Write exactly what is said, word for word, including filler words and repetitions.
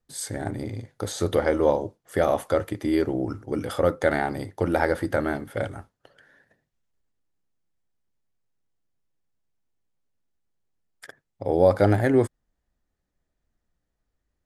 بس يعني قصته حلوة وفيها أفكار كتير وال- والإخراج كان يعني كل حاجة فيه تمام فعلا. هو كان حلو.